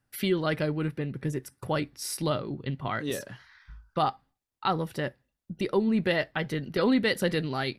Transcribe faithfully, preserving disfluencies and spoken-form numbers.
feel like I would have been because it's quite slow in parts. Yeah. But I loved it. The only bit I didn't, the only bits I didn't like